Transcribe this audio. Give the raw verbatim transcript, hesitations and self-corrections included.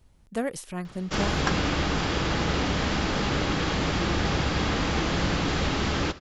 There is Franklin Point.